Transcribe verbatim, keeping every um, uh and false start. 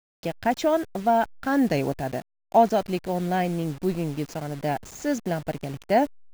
qachon va qanday o'tadi? Ozodlik onlaynning bugungi sonida siz bilan birgalikda